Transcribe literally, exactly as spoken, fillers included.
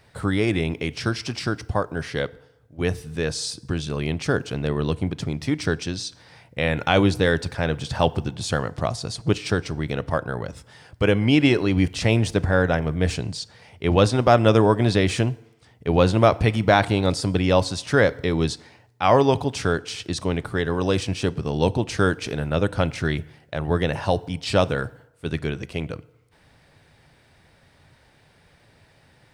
creating a church-to-church partnership with this Brazilian church. And they were looking between two churches, and I was there to kind of just help with the discernment process. Which church are we going to partner with? But immediately we've changed the paradigm of missions. It wasn't about another organization. It wasn't about piggybacking on somebody else's trip. It was our local church is going to create a relationship with a local church in another country, and we're going to help each other for the good of the kingdom.